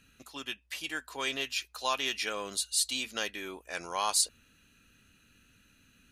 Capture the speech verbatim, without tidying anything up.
included Peter Koinage, Claudia Jones, Steve Naidoo, and Ross.